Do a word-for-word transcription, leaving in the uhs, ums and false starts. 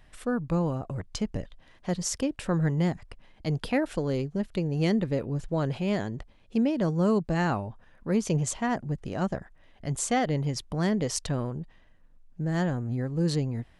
fur boa or tippet had escaped from her neck, and carefully lifting the end of it with one hand, he made a low bow, raising his hat with the other, and said in his blandest tone, "Madam, you're losing your